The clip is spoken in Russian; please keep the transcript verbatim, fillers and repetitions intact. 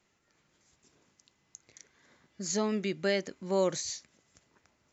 zombie bad worse